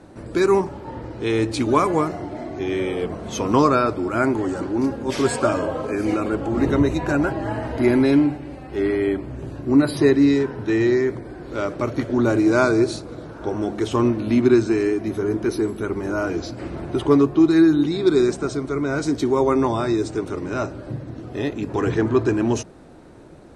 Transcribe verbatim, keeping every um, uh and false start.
Pero eh, Chihuahua, eh, Sonora, Durango y algún otro estado en la República Mexicana tienen eh, una serie de uh, particularidades, como que son libres de diferentes enfermedades. Entonces, cuando tú eres libre de estas enfermedades, en Chihuahua no hay esta enfermedad, ¿eh? Y por ejemplo tenemos